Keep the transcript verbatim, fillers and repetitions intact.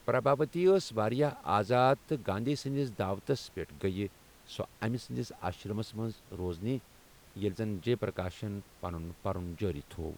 پرٛبھاؤتی ٲس واریاہ آزاد تہٕ گاندھی سٕنٛدِس دعوتس پیٚٹھ گٔیہِ سۄ أمہِ سٕنٛدِس آشرمس منٛز روزنہِ، ییٚلہِ زن جے پرکاشن پنُن پرُن جٲری تھوو۔